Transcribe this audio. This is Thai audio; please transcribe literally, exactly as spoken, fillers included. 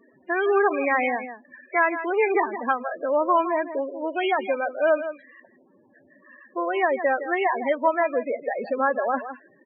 แล้วกูทำยังไงอ่ะการกูยังอยากทำอ่ะแต่ว่าพ่อแม่กูกูก็อยากจะแบบเออกูก็อยากจะไม่อยากให้พ่อแม่กูเสียใจใช่ไหมแต่ว่า